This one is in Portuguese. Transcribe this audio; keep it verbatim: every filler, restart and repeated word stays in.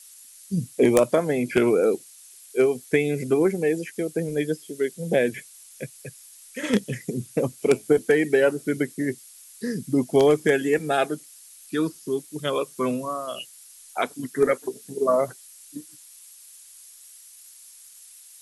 Exatamente. Eu, eu, eu tenho uns dois meses que eu terminei de assistir Breaking Bad. Então, pra você ter ideia do, do, que, do quão assim, alienado que eu sou com relação à, à cultura popular.